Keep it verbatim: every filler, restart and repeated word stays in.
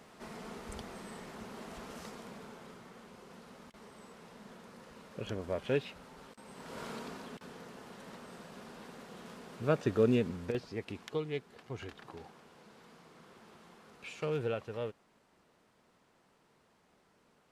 Proszę popatrzeć. Dwa tygodnie bez jakichkolwiek pożytku. Pszczoły wylatywały.